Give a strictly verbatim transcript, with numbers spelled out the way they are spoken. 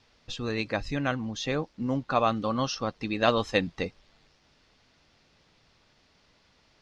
Pese a su dedicación al museo, nunca abandonó su actividad docente.